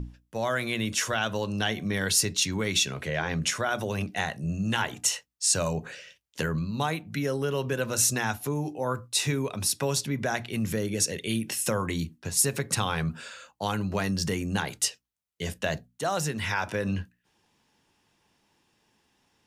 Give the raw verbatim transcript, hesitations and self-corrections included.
barring any travel nightmare situation. Okay, I am traveling at night, so there might be a little bit of a snafu or two. I'm supposed to be back in Vegas at eight thirty Pacific time on Wednesday night. If that doesn't happen,